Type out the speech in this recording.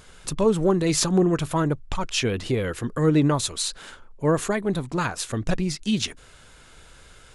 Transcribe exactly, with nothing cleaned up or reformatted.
Suppose one day someone were to find a potsherd here from early Knossos, or a fragment of glass from Pepys' Egypt.